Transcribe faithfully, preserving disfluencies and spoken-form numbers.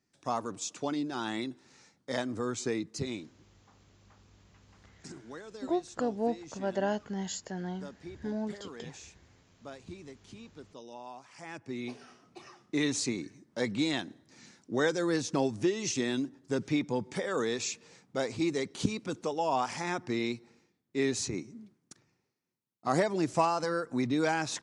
Proverbs twenty-nine and verse eighteen. Губка Боб, квадратные штаны, мультики. But he that keepeth the law, happy is he. Again, where there is no vision, the people perish, but he that keepeth the law, happy is he. Our Heavenly Father, we do ask